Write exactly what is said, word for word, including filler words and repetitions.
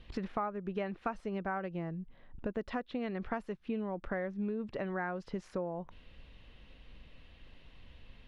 did father begin fussing about again, but the touching and impressive funeral prayers moved and roused his soul.